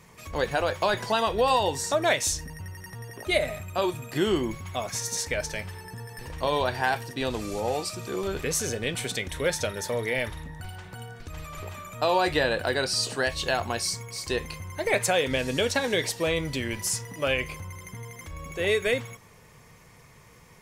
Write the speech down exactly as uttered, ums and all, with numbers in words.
Oh wait, how do I? Oh, I climb up walls. Oh, nice. Yeah. Oh, goo. Oh, this is disgusting. Oh, I have to be on the walls to do it? This is an interesting twist on this whole game. Oh, I get it. I gotta stretch out my s stick. I gotta tell you, man, the No Time to Explain dudes, like, they, they,